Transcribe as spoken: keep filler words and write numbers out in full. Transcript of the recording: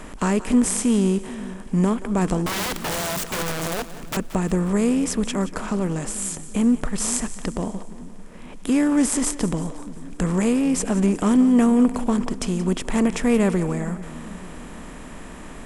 I can see not by the light, but by the rays which are colorless, imperceptible, irresistible, the rays of the unknown quantity which penetrate everywhere.